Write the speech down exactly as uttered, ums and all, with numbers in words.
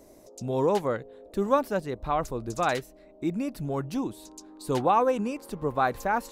Moreover, to run such a powerful device, it needs more juice, so Huawei needs to provide faster